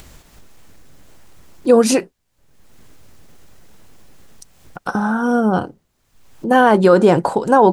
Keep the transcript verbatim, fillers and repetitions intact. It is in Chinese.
用日啊，那有点酷。那我